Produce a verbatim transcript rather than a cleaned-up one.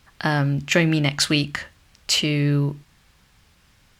um, join me next week to